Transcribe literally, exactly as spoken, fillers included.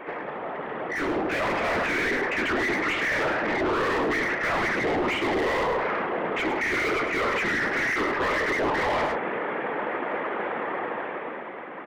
you know, downtime today. Kids are waiting for Santa, and we're uh, waiting for family to come over, so uh, so we'll get uh, the opportunity to finish up the project that we're working on.